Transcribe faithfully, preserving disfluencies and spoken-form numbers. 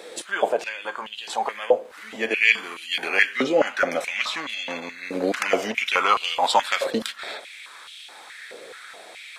plus en fait la, la communication comme avant. Il y a des réels, il y a des réels besoins en termes d'information. On, on a vu tout à l'heure en Centrafrique